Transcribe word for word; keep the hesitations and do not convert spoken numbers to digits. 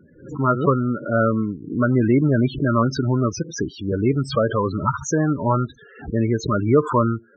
Von, ähm, man, wir leben ja nicht mehr neunzehnhundertsiebzig, wir leben zweitausendachtzehn und wenn ich jetzt mal hier von